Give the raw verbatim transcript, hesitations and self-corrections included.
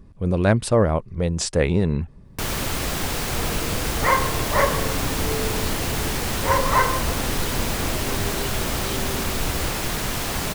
When the lamps are out, men stay in.